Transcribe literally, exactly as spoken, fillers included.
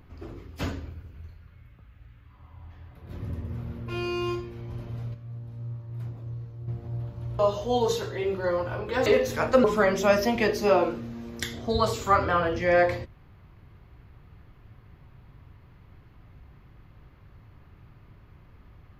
The holes are ingrown. I'm guessing it's got the frame, so I think it's a um, holeless front mounted jack.